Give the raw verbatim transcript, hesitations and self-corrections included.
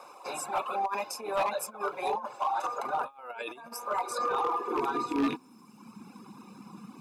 It's making one or two and it's moving. Alrighty.